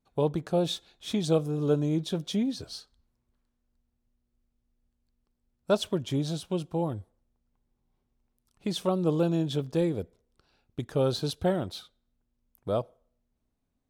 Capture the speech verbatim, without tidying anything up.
Well, because she's of the lineage of Jesus. That's where Jesus was born. He's from the lineage of David because his parents, well,